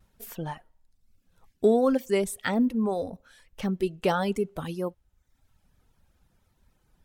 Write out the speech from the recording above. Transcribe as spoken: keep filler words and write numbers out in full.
flow. All of this and more can be guided by your